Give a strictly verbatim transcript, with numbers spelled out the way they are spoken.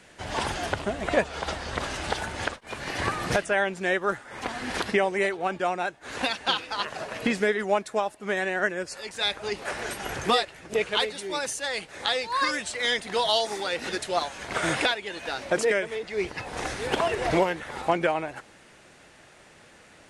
Right, good. That's Aaron's neighbor. He only ate one donut. He's maybe one twelfth the man Aaron is. Exactly. But Nick, I just want to say, I encouraged Aaron to go all the way for the twelve. You gotta get it done. That's Nick, good. How many did you eat? One. One donut.